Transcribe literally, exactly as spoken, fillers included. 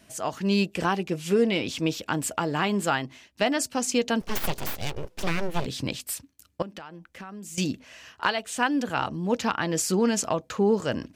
Auch nie, gerade gewöhne ich mich ans Alleinsein. Wenn es passiert, dann passiert es eben. Planen will ich nichts. Und dann kam sie. Alexandra, Mutter eines Sohnes, Autorin.